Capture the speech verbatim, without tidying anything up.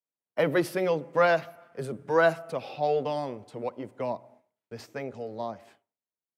Every single breath is a breath to hold on to what you've got, this thing called life.